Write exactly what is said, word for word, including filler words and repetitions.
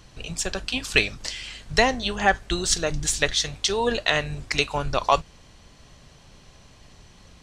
insert a keyframe. Then you have to select the selection tool and click on the object